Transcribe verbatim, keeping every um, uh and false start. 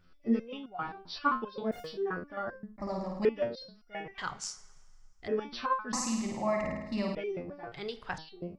In the meanwhile, Chop was orders in Mount Garden, below the windows of Granite House. And when Chop received an order, he obeyed it without any questioning.